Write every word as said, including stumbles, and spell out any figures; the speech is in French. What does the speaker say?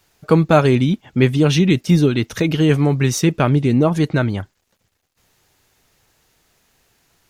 Comme Parelli, mais Virgile est isolé très grièvement blessé parmi les Nord-Vietnamiens.